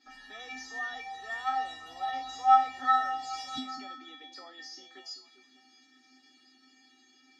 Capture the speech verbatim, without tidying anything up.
face like that and legs like hers. She's going to be a Victoria's Secret